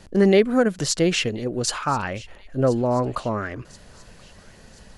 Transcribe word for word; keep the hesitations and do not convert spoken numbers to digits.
In the neighborhood of the station, it was high and a long climb.